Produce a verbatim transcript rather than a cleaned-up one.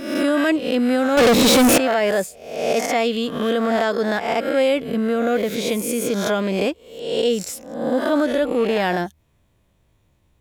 Human immuno deficiency virus H I V മൂലമുണ്ടാകുന്ന acquired immuno deficiency സിൻഡ്രോമിൻ്റെ AIDS മുഖമുദ്ര കൂടിയാണ്.